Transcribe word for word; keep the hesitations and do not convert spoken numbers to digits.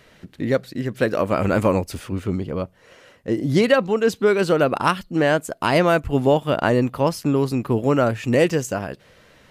Ich habe ich hab vielleicht auch einfach noch zu früh für mich, aber jeder Bundesbürger soll am achten März einmal pro Woche einen kostenlosen Corona-Schnelltest erhalten.